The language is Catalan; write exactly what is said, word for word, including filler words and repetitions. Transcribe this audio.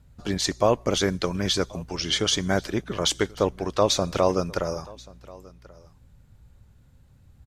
La principal presenta un eix de composició simètric respecte al portal central d'entrada.